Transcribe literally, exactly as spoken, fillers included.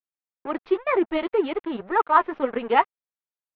ஒரு சின்ன ரிப்பேருக்கு எதுக்கு இவ்ளோ காசு சொல்றீங்க?